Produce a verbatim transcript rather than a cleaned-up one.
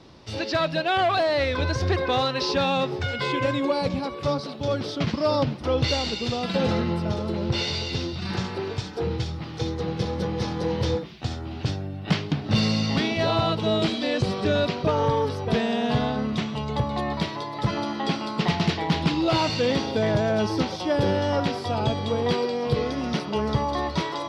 The job done our way with a spitball and a shove. And should any wag have crosses, boys, so Brom throws down the glove every time. We are the Mister Bones Band. Life ain't fair, so share a sideways.